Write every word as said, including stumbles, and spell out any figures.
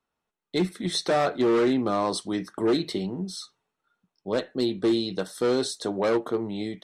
If you start your emails with "Greetings, let me be the first to welcome you